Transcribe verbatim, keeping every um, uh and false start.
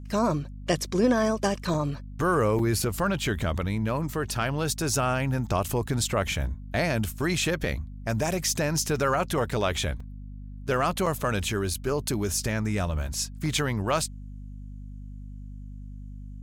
com. That's Blue Nile dot com. Burrow is a furniture company known for timeless design and thoughtful construction, and free shipping, and that extends to their outdoor collection. Their outdoor furniture is built to withstand the elements, featuring rust